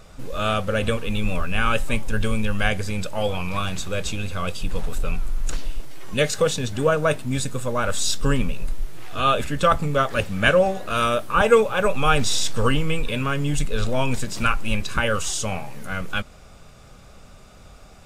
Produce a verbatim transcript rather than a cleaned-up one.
uh, but I don't anymore. Now I think they're doing their magazines all online, so that's usually how I keep up with them. Next question is, do I like music with a lot of screaming? Uh, if you're talking about like metal, uh, I don't I don't mind screaming in my music as long as it's not the entire song. I'm, I'm